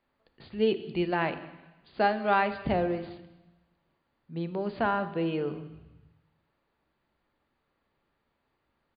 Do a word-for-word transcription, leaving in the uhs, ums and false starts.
Sleep Delight, Sunrise Terrace, Mimosa Vale.